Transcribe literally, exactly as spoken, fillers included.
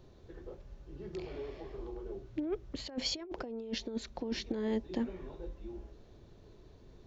Ну совсем конечно скучно это